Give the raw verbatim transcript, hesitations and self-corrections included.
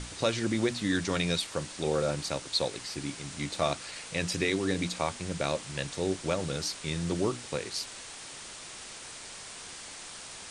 Pleasure to be with you. You're joining us from Florida. I'm south of Salt Lake City in Utah. And today we're going to be talking about mental wellness in the workplace.